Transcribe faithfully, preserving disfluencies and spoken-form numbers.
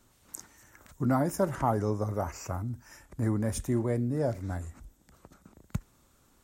Wnaeth yr haul ddod allan, neu wnest ti wenu arna i?